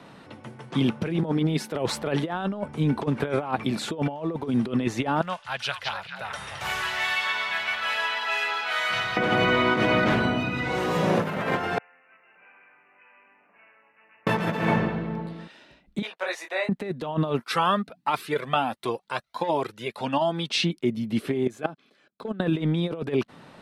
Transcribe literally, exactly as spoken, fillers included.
Il primo ministro australiano incontrerà il suo omologo indonesiano a Giacarta. Il presidente Donald Trump ha firmato accordi economici e di difesa con l'emiro del